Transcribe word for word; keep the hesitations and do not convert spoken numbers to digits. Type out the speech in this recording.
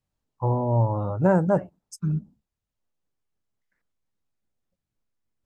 哦，那那嗯